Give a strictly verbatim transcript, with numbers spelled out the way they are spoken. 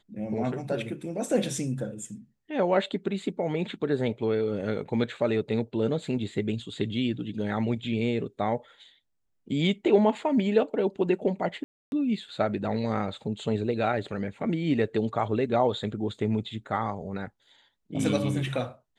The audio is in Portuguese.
É Com uma vantagem que certeza. eu tenho bastante, assim, cara, assim. É, eu acho que principalmente, por exemplo, eu, é, como eu te falei, eu tenho plano assim de ser bem-sucedido, de ganhar muito dinheiro, e tal, e ter uma família para eu poder compartilhar tudo isso, sabe? Dar umas condições legais para minha família, ter um carro legal, eu sempre gostei muito de carro, né? Você gosta bastante E de carro?